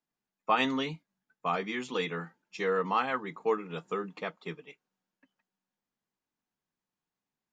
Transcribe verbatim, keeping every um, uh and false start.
Finally, five years later, Jeremiah recorded a third captivity.